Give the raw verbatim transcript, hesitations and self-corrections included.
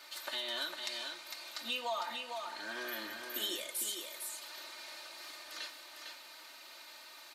And, and you are, you are, mm. is, is.